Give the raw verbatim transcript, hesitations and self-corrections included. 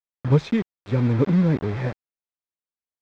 ꯃꯁꯤ ꯌꯥꯝꯅ ꯉꯛꯅꯤꯡꯉꯥꯏ ꯑꯣꯏꯍꯦ꯫